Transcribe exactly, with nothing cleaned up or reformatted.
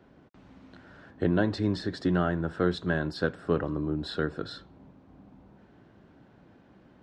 In nineteen sixty-nine, the first man set foot on the Moon's surface.